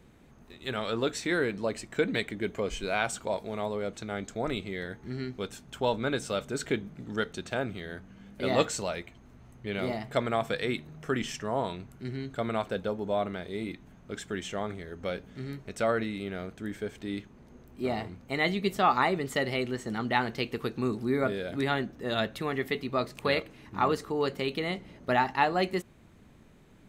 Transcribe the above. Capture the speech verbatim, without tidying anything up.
you know, it looks here it like it could make a good push. The Ascot went all the way up to nine twenty here mm-hmm. with twelve minutes left. This could rip to ten here. It yeah. looks like, you know, yeah. coming off at eight, pretty strong. Mm-hmm. Coming off that double bottom at eight, looks pretty strong here. But mm-hmm. it's already, you know, three fifty. Yeah, um, and as you could tell, I even said, "Hey, listen, I'm down to take the quick move." We were up, yeah. we had uh, two hundred fifty bucks quick. Yeah. Mm-hmm. I was cool with taking it, but I, I like this.